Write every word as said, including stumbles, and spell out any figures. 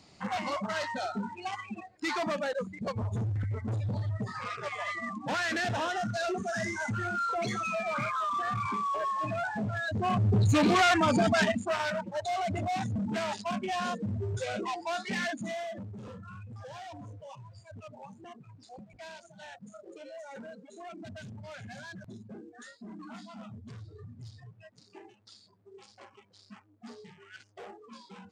কি কব বাইদেউ কি কব হয় এনে ধৰণৰ চমুৰাৰ মাজত আহিছো আৰু ক'ব লাগিব যে অসমীয়া অসমীয়াৰ যে ভূমিকা আছে চমুৰাৰ হেৰান